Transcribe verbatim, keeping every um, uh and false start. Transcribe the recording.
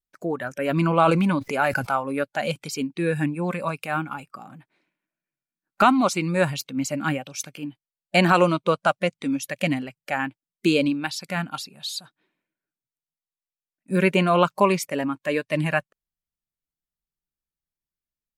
kuudelta ja minulla oli minuuttiaikataulu, jotta ehtisin työhön juuri oikeaan aikaan. Kammosin myöhästymisen ajatustakin. En halunnut tuottaa pettymystä kenellekään, pienimmässäkään asiassa. Yritin olla kolistelematta, joten herät